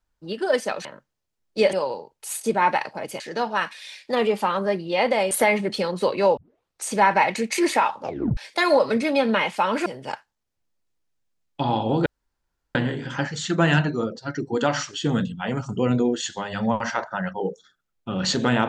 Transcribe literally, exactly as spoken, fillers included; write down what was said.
一个小时也有七八百块钱的话，那这房子也得三十平左右，七八百这至少的。但是我们这面买房是现在哦，我感感觉还是西班牙这个它这个国家属性问题吧，因为很多人都喜欢阳光沙滩，然后呃，西班牙